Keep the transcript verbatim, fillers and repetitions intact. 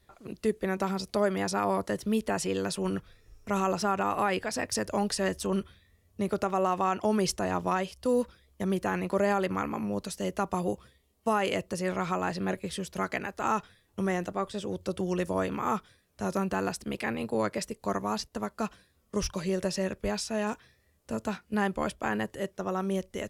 tyyppinen tahansa toimija sä oot, että mitä sillä sun rahalla saadaan aikaiseksi. Että onko se, että sun niinku tavallaan vaan omistaja vaihtuu ja mitään niinku reaalimaailman muutosta ei tapahdu, vai että sillä rahalla esimerkiksi just rakennetaan, no meidän tapauksessa uutta tuulivoimaa tai jotain tällaista, mikä niinku oikeasti korvaa sitten vaikka ruskohiiltä Serbiassa ja tota, näin poispäin, että et tavallaan miettii, että